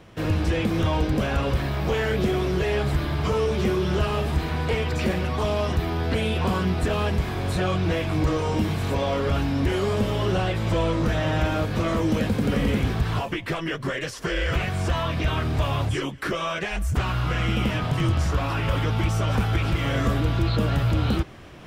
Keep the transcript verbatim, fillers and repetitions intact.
Know well where you live, who you love, it can all be undone. Don't make room for a new life forever with me. I'll become your greatest fear. It's all your fault. You couldn't stop me if you tried. Oh, you'll be so happy here.